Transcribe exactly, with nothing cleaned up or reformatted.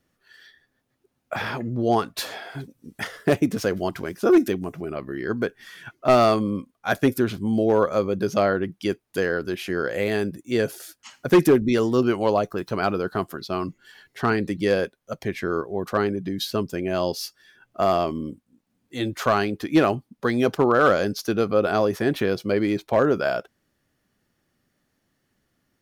want, I hate to say want to win, because I think they want to win every year, but um, I think there's more of a desire to get there this year. And if I think they would be a little bit more likely to come out of their comfort zone trying to get a pitcher or trying to do something else um, in trying to, you know, bring up Herrera instead of an Ali Sanchez, maybe is part of that.